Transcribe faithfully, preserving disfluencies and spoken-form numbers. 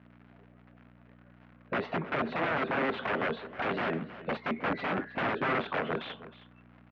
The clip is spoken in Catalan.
Estic pensant en les meves coses, agent, estic pensant en les meves coses.